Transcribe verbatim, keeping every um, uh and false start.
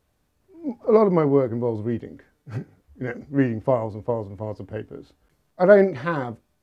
A lot of my work involves reading, you know, reading files and files and files of papers. I don't have